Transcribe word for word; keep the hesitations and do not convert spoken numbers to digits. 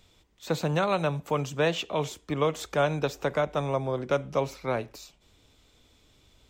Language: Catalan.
S'assenyalen amb fons beix els pilots que han destacat en la modalitat dels raids.